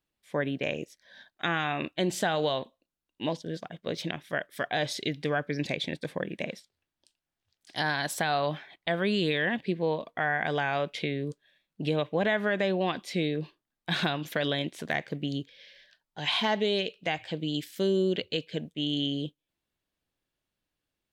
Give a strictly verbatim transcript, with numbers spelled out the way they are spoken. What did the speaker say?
forty days. Um, and so, well, most of his life, but, you know, for, for us, it, the representation is the forty days. Uh, so every year people are allowed to give up whatever they want to um, for Lent. So that could be a habit, that could be food, it could be